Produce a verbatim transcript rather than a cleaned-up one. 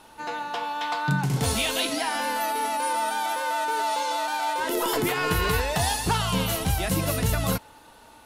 Y así comenzamos.